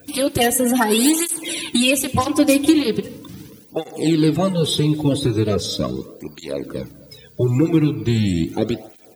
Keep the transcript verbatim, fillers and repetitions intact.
ter essas raízes e esse ponto de equilíbrio. Bom, e levando-se em consideração, Bianca, o número de habitantes